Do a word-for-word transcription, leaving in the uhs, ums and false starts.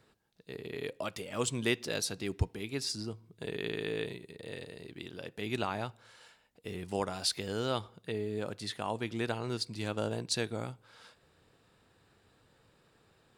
Øh, og det er jo sådan lidt, altså det er jo på begge sider, øh, eller i begge lejre, øh, hvor der er skader, øh, og de skal afvikle lidt anderledes, end de har været vant til at gøre.